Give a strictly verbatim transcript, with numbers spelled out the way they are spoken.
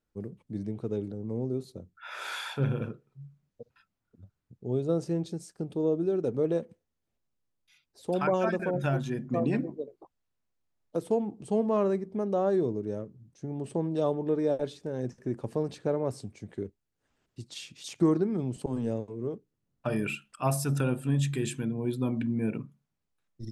Bildiğim kadarıyla ne oluyorsa. O yüzden senin için sıkıntı olabilir de böyle Hangi sonbaharda ayları falan tercih etmeliyim? Ha, Son, sonbaharda gitmen daha iyi olur ya. Çünkü muson yağmurları gerçekten etkili. Kafanı çıkaramazsın çünkü. Hiç hiç gördün mü muson yağmuru? Hayır. Asya tarafını hiç geçmedim. O yüzden bilmiyorum.